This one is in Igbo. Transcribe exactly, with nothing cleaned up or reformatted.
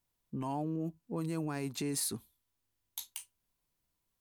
n'ọnwụ Onyenwe anyị Jesu.